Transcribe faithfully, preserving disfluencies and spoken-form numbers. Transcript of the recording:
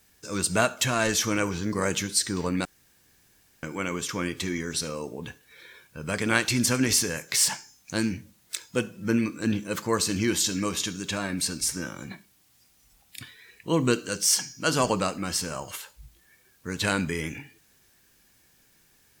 I was baptized when I was in graduate school in when I was twenty-two years old, uh, back in nineteen seventy-six, and but been, in, of course, in Houston most of the time since then. A little bit, that's, that's all about myself for the time being.